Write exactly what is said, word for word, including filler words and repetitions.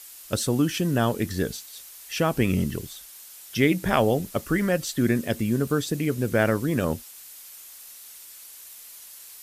A solution now exists. Shopping Angels. Jade Powell, a pre-med student at the University of Nevada, Reno,